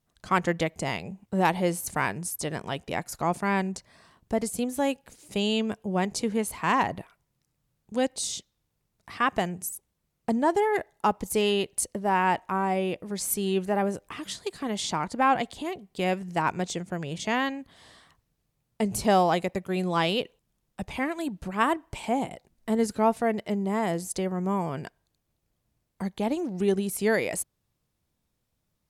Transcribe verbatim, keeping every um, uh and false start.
contradicting that his friends didn't like the ex-girlfriend, but it seems like fame went to his head, which happens. Another update that I received that I was actually kind of shocked about, I can't give that much information until I get the green light. Apparently Brad Pitt and his girlfriend Inez de Ramon are getting really serious.